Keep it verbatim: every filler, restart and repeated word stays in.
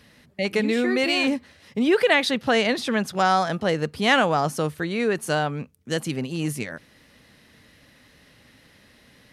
Make a you new sure MIDI. Can. And you can actually play instruments well and play the piano well. So for you, it's um that's even easier.